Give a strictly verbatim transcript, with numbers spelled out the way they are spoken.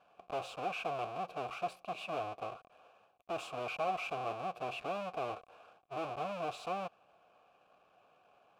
Usłyszę modlitwę wszystkich świętych. Usłyszawszy modlitwę świętych, wybują są